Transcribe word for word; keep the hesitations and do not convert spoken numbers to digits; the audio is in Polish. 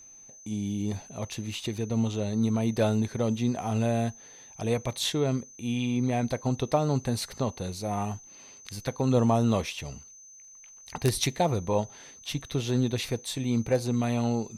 I oczywiście wiadomo, że nie ma idealnych rodzin, ale, ale ja patrzyłem i miałem taką totalną tęsknotę za, za taką normalnością. To jest ciekawe, bo ci, którzy nie doświadczyli imprezy, mają